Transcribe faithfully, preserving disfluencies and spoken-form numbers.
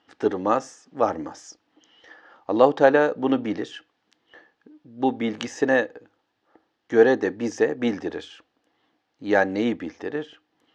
saptırmaz, varmaz. Allahu Teala bunu bilir. Bu bilgisine göre de bize bildirir. Yani neyi bildirir?